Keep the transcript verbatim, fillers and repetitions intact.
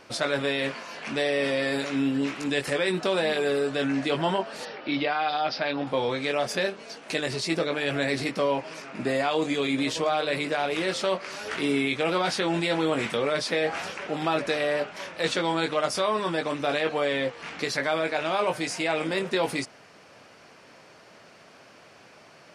Sales de, de, de este evento de, de, del Dios Momo y ya saben un poco qué quiero hacer, qué necesito, qué medios necesito de audio y visuales y tal y eso, y creo que va a ser un día muy bonito. Creo que va a ser un martes hecho con el corazón, donde contaré pues que se acaba el carnaval oficialmente oficial.